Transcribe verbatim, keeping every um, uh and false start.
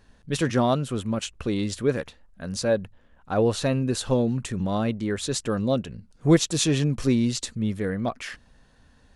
Mister Johns was much pleased with it, and said, "I will send this home to my dear sister in London," which decision pleased me very much.